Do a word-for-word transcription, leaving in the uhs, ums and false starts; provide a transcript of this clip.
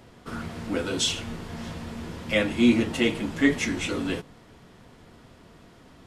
with us, and he had taken pictures of them.